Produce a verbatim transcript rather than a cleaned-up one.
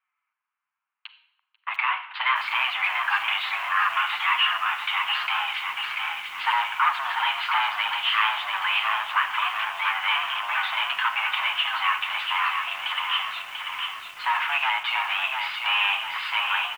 So if we go to these things,